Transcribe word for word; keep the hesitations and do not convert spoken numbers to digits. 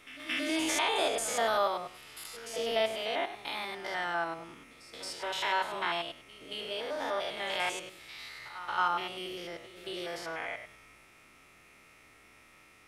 He said it, so see you guys later, and um, just watch out for my new videos. I'll let you know guys if uh, my new videos are